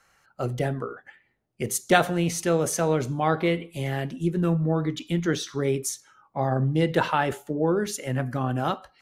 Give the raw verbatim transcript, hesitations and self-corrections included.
of Denver. It's definitely still a seller's market, and even though mortgage interest rates are mid to high fours and have gone up,